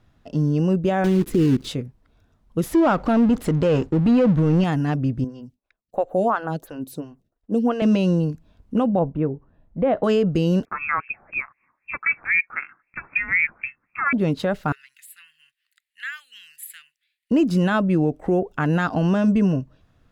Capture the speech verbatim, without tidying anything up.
nyimu biara nte echi. Osi wa kwan bi te dɛ obi ye broni ana bibini. Kokko ana tuntum. Ne ho ne menyi no bobio dɛ oye bein Adwen kyerfa mengesam ho. Na wo nsam. Ne gyina bi wo kro ana ɔman bi mu.